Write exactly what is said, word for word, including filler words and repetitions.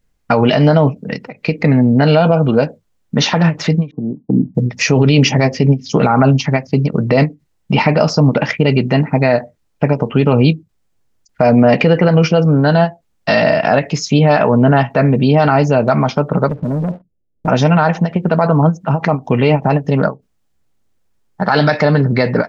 او لان انا اتاكدت من ان انا اللي انا باخده ده مش حاجه هتفيدني في في في شغلي، مش حاجه هتفيدني في سوق العمل، مش حاجه هتفيدني قدام. دي حاجه اصلا متاخره جدا، حاجه محتاجه تطوير رهيب. فما كده كده ملوش لازم ان انا آه، اركز فيها او ان انا اهتم بيها. انا عايز اجمع شويه درجات وخلاص، علشان انا عارف ان أنا كده كده بعد ما هنز- هطلع من الكليه هتعلم تاني من الاول، هتعلم بقى الكلام اللي بجد بقى.